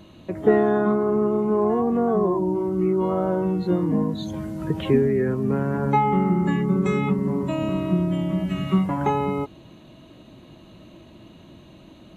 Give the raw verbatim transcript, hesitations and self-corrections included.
Back then, oh no, he was a most peculiar man.